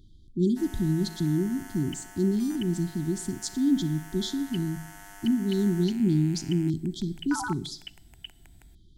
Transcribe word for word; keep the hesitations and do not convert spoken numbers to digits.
One of the pair was John Watkins, and the other was a heavy-set stranger with bushy hair and round red nose and mutton-chopped whiskers.